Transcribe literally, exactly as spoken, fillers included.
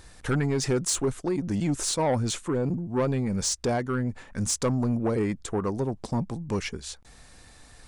Turning his head swiftly, the youth saw his friend running in a staggering and stumbling way toward a little clump of bushes.